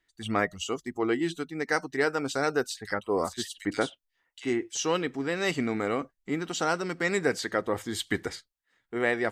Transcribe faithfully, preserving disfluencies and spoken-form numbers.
της Microsoft υπολογίζεται ότι είναι κάπου τριάντα με σαράντα τοις εκατό αυτής της πίτας και η Sony που δεν έχει νούμερο είναι το σαράντα με πενήντα τοις εκατό αυτής της πίτας. Βέβαια η